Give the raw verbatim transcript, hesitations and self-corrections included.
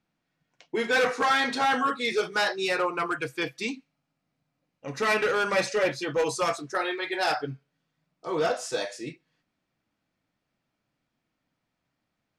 We've got a Primetime Rookies of Matt Nieto, numbered to fifty. I'm trying to earn my stripes here, Bo Sox. I'm trying to make it happen. Oh, that's sexy.